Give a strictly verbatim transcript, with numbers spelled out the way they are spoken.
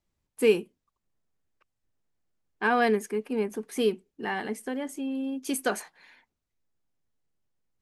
Sí. Ah, bueno, es que Kimetsu, sí, la, la historia sí chistosa.